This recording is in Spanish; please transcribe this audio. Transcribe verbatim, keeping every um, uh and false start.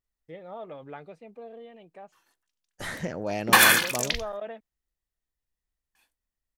Sí, no, los blancos siempre ríen en casa. Bueno, vamos, Siempre esos vamos. jugadores,